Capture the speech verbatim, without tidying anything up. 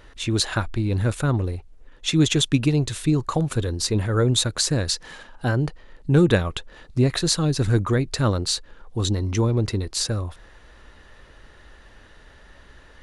She was happy in her family. She was just beginning to feel confidence in her own success, and, no doubt, the exercise of her great talents was an enjoyment in itself.